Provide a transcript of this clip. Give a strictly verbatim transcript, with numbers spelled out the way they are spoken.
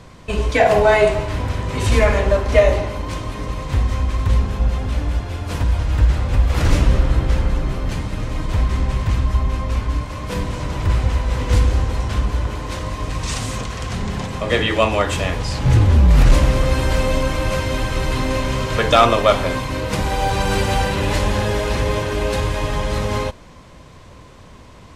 Get away if you don't end up dead. I'll give you one more chance. Put down the weapon.